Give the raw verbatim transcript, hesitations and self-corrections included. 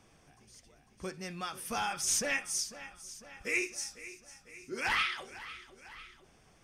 Putting in my five cents. Peace.